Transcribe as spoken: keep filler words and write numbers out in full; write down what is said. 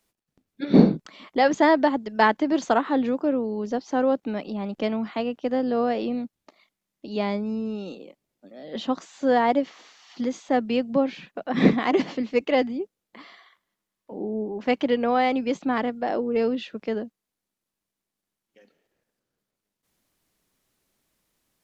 لا بس انا بعد- بعتبر صراحة الجوكر وزاب ثروت م- يعني كانوا حاجة كده اللي هو ايه، يعني شخص عارف لسه بيكبر عارف الفكرة دي، وفاكر ان هو يعني بيسمع راب بقى وروش وكده.